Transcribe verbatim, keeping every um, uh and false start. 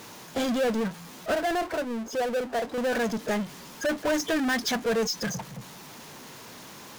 El diario, órgano provincial del Partido Radical, fue puesto en marcha por estos.